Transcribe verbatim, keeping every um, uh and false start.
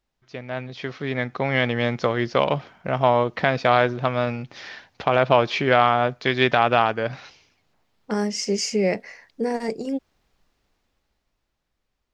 简单的去附近的公园里面走一走，然后看小孩子他们跑来跑去啊，追追打打的。啊，是是，那英